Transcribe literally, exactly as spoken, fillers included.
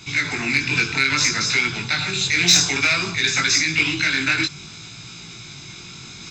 Con aumento de pruebas y rastreo de contagios, hemos acordado el establecimiento de un calendario